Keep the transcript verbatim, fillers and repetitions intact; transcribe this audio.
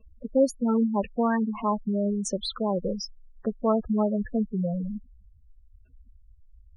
The first one had four and a half million subscribers, the fourth more than twenty million.